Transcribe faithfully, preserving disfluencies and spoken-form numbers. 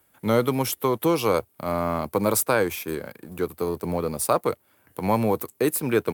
Но я думаю, что тоже, а, по нарастающей идет эта вот эта мода на сапы. По-моему, вот этим летом